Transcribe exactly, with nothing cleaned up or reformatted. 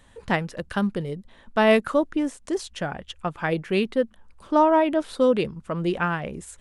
sometimes accompanied by a copious discharge of hydrated chloride of sodium from the eyes.